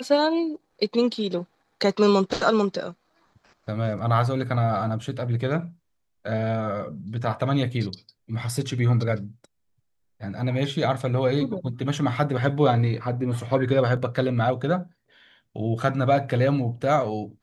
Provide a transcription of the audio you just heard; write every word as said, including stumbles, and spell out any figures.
مثلا اتنين كيلو، كانت من منطقة لمنطقة. تمام. انا عايز اقول لك، انا انا مشيت قبل كده آه بتاع تمانية كيلو، ما حسيتش بيهم بجد. يعني انا ماشي، عارفه اللي هو ايه، كنت ماشي مع حد بحبه، يعني حد من صحابي كده بحب اتكلم معاه وكده، وخدنا بقى الكلام وبتاع،